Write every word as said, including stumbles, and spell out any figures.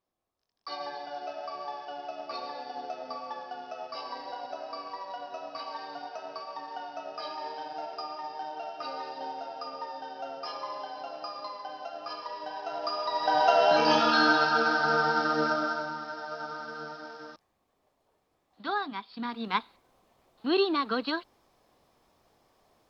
ドアが閉まります。無理なご乗車